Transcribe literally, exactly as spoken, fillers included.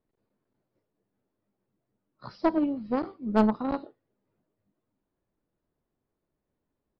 xseɣ Yuba d amɣar.